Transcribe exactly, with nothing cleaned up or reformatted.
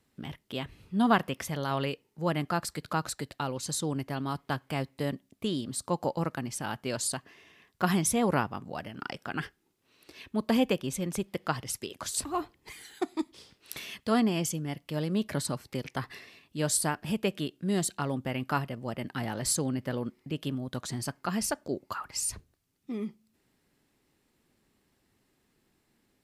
merkkiä. Novartiksella oli vuoden kaksituhattakaksikymmentä alussa suunnitelma ottaa käyttöön Teams koko organisaatiossa kahden seuraavan vuoden aikana. Mutta he teki sen sitten kahdessa viikossa. Oho. Toinen esimerkki oli Microsoftilta, jossa he teki myös alun perin kahden vuoden ajalle suunnitelun digimuutoksensa kahdessa kuukaudessa. Hmm.